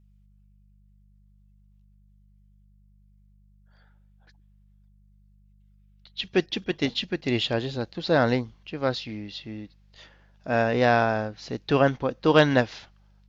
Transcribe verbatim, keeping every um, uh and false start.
Tu peux, tu peux, té- tu peux télécharger ça, tout ça en ligne. Tu vas sur, sur euh, il y a, c'est Torrent, point- Torrent neuf.